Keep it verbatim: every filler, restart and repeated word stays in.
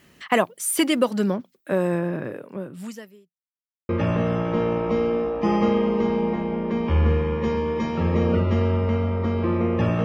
Alors, ces débordements, euh, vous avez...